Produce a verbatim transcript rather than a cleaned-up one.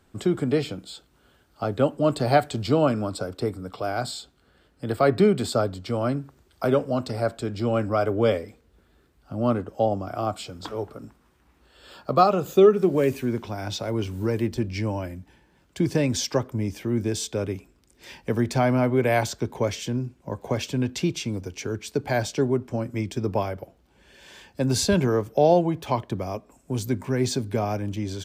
Two conditions. I don't want to have to join once I've taken the class, and if I do decide to join, I don't want to have to join right away. I wanted all my options open. About a third of the way through the class, I was ready to join. Two things struck me through this study. Every time I would ask a question or question a teaching of the church, the pastor would point me to the Bible. And the center of all we talked about was the grace of God in Jesus